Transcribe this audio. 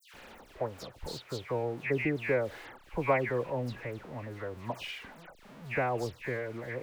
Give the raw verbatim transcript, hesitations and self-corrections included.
point of poster. So they did uh, provide their own take on it very much. That was their like,